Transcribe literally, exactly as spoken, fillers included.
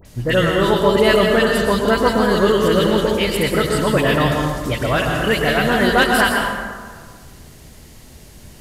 Pero luego podría romper su contrato con el Borussia Dortmund este próximo verano y acabar recalando en el Barça.